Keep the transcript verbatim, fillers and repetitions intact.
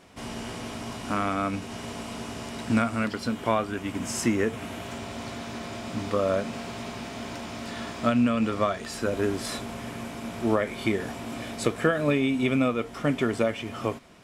Um, not one hundred percent positive you can see it, but unknown device, that is right here. So currently, even though the printer is actually hooked